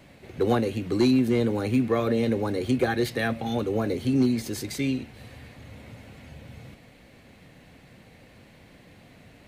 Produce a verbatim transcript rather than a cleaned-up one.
the one that he believes in, the one he brought in, the one that he got his stamp on, the one that he needs to succeed.